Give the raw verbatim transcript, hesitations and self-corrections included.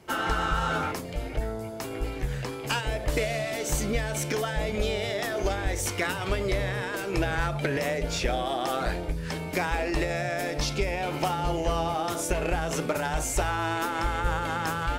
А песня склонилась ко мне на плечо, колечки волос разбросала.